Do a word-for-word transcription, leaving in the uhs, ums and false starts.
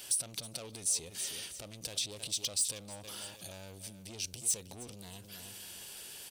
stamtąd audycję. Pamiętacie, jakiś czas temu e, Wierzbice Górne